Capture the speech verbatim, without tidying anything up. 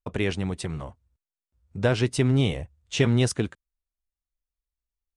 по-прежнему темно. Даже темнее, чем несколько